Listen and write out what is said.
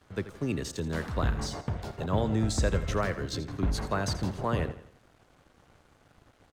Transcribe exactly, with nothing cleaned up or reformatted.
the cleanest in their class. An all-new set of drivers includes class-compliant